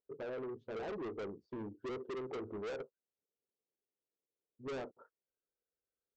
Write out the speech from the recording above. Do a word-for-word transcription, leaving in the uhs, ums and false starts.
te pagan un salario si ellos quieren continuar. Ya.